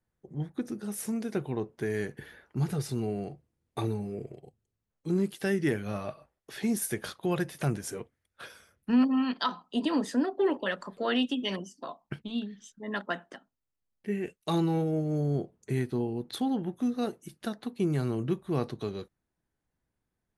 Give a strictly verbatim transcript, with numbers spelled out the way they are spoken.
僕が住んでた頃って、まだその、あの、うぬきたエリアがフェンスで囲われてたんですよ。うーん、あ、え、でもその頃から関われてたんですか？いい、知らなかった。で、あの、えっと、ちょうど僕がいた時にあの、ルクアとかが